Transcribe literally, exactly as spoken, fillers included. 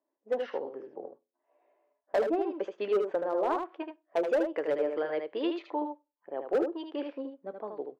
зашел в избу. Хозяин постелился на лавке, хозяйка залезла на печку, работник ихний на полу.